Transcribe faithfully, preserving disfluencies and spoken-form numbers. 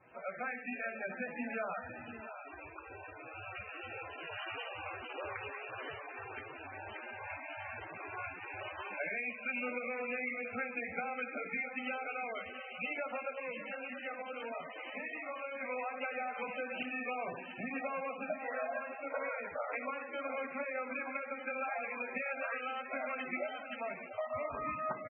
vingt et sept milliards. Race nummer negenentwintig, dames van veertien jaar en ouder. Nina van der Meer, Kelly Bonova, Hedy van Heuvel, Anja Jacobs en Gini Bouw. Gini Bouw was de tweede en Mike nummer één. En Mike nummer twee op dit moment op de lijn in de derde en laatste kwalificatiematch.